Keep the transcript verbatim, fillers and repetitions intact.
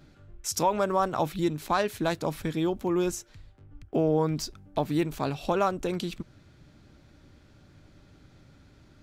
Strongman One auf jeden Fall, vielleicht auch Ferropolis und auf jeden Fall Holland, denke ich.